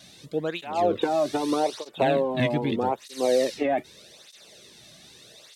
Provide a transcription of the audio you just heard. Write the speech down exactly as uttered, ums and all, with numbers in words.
Buon pomeriggio. Ciao, ciao, ciao Marco, ciao eh, Massimo e, e a